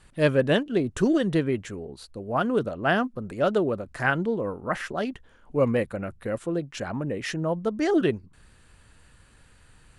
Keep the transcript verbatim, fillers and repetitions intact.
Evidently, two individuals, the one with a lamp and the other with a candle or rushlight, were making a careful examination of the building.